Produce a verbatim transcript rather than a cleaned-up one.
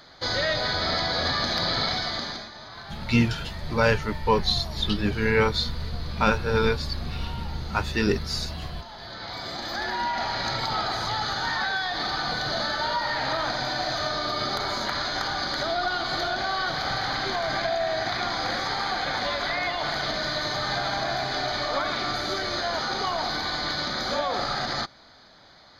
Give live reports to the various R L S affiliates.